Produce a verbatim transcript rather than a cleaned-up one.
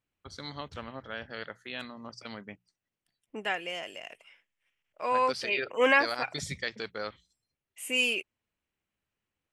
Pasemos a otra mejor, la de geografía no, no estoy muy bien. Dale, dale, dale. Acto Ok, seguido, te una vas a fa- física y estoy peor. sí,